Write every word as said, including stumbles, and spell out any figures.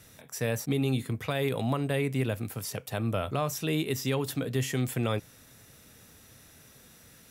access, meaning you can play on Monday the eleventh of September. Lastly, it's the Ultimate Edition for nine